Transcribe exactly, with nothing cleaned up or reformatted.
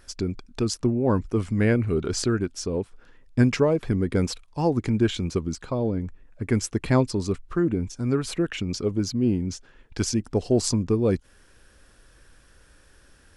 instant does the warmth of manhood assert itself, and drive him against all the conditions of his calling, against the counsels of prudence and the restrictions of his means, to seek the wholesome delight